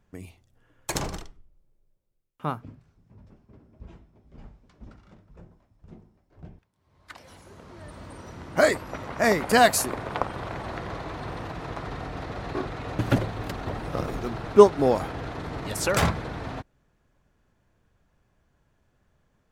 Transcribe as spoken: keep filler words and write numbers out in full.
me. Huh. Hey! Hey, taxi! Uh, the Biltmore. Yes, sir.